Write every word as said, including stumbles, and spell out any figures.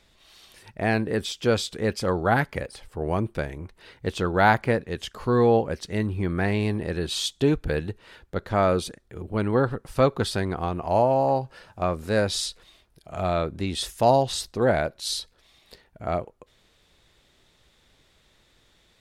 And it's just, it's a racket, for one thing. It's a racket, it's cruel, it's inhumane, it is stupid, because when we're focusing on all of this, uh, these false threats, uh,